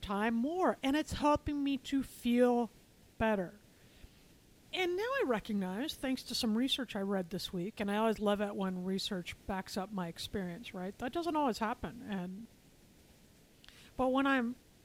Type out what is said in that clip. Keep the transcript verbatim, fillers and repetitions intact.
time more, and it's helping me to feel better. And now I recognize, thanks to some research I read this week, and I always love it when research backs up my experience, right? That doesn't always happen. And but when I'm